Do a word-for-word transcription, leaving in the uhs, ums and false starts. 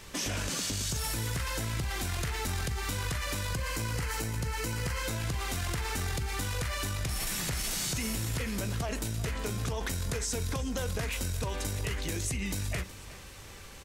Die in mijn hart tikt een klok, de seconde weg tot ik je zie. En